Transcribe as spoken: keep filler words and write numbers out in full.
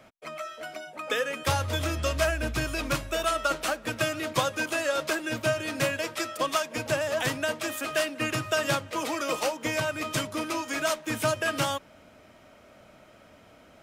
तेरे कातिल दो नैन दिल मित्रा दा ठगदे नी बददे आ दिन वेरी नेड़े किथों लगदे इन्ना च स्टैंडर्ड तां अप हुण हो गया नी जुगनू भी राती साडे नाम